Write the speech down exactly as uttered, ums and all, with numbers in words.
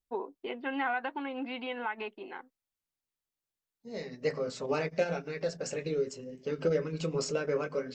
তো এর জন্য আলাদা কোনো ইনগ্রিডিয়েন্ট লাগে কিনা? হ্যাঁ দেখো, সবার একটা রান্নার একটা স্পেশালিটি রয়েছে। কেউ কেউ এমন কিছু মশলা ব্যবহার করেন